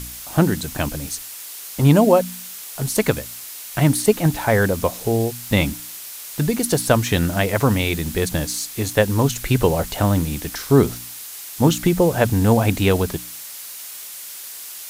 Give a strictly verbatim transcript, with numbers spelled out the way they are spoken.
hundreds of companies. And you know what? I'm sick of it. I am sick and tired of the whole thing. The biggest assumption I ever made in business is that most people are telling me the truth. Most people have no idea what the